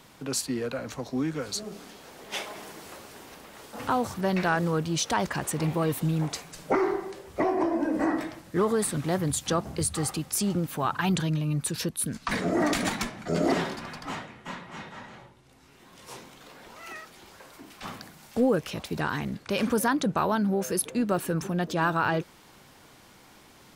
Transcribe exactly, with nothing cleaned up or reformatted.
dass die Herde einfach ruhiger ist. Auch wenn da nur die Stallkatze den Wolf mimt. Loris und Levins Job ist es, die Ziegen vor Eindringlingen zu schützen. Ruhe kehrt wieder ein. Der imposante Bauernhof ist über fünfhundert Jahre alt.